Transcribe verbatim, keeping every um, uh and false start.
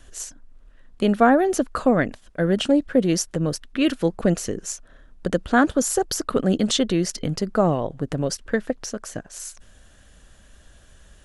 The environs of Corinth originally produced the most beautiful quinces, but the plant was subsequently introduced into Gaul with the most perfect success.